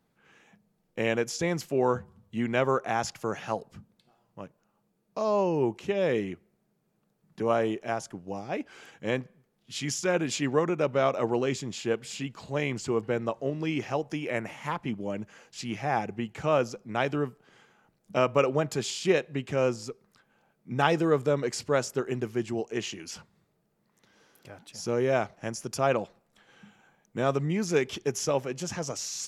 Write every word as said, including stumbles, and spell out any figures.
And it stands for you never asked for help. I'm like, okay. Do I ask why? And she said she wrote it about a relationship she claims to have been the only healthy and happy one she had because neither of, uh, but it went to shit because neither of them expressed their individual issues. Gotcha. So yeah, hence the title. Now the music itself, it just has a